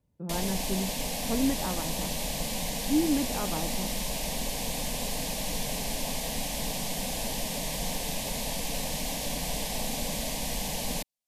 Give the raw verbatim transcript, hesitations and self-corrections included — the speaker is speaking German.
Waren natürlich tolle Mitarbeiter. Die Mitarbeiter.